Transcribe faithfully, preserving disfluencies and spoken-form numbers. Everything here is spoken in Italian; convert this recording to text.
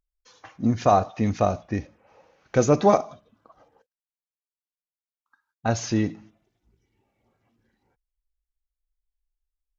Infatti, infatti. Casa tua? Eh sì.